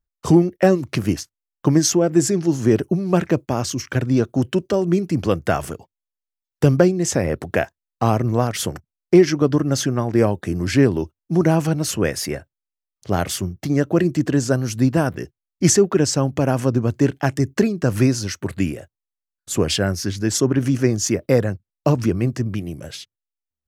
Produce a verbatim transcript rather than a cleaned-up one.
Rune Elmqvist começou a desenvolver um marca-passos cardíaco totalmente implantável. Também nessa época, Arne Larsson, ex-jogador nacional de hóquei no gelo, morava na Suécia. Larsson tinha quarenta e três anos de idade e seu coração parava de bater até trinta vezes por dia. Suas chances de sobrevivência eram, obviamente, mínimas.